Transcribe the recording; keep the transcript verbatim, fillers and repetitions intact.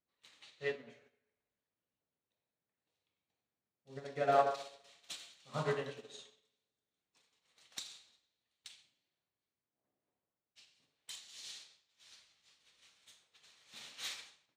tape measure. We're going to get out one hundred inches.